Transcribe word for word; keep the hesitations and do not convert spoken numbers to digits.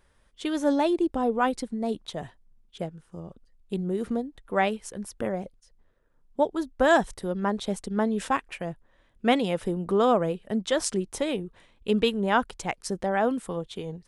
She was a lady by right of nature, Jem thought, in movement, grace, and spirit. What was birth to a Manchester manufacturer, many of whom glory, and justly too, in being the architects of their own fortunes?